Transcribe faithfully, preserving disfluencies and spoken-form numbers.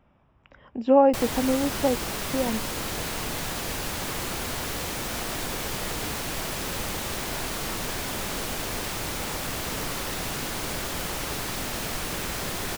джой ты самый лучший ассистент